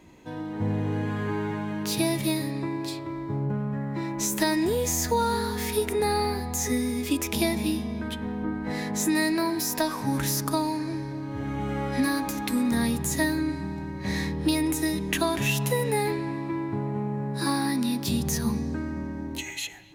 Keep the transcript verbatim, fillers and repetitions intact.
dziewięć. Stanisław Ignacy Witkiewicz z Neną Stachurską nad Dunajcem, między Czorsztynem a Niedzicą.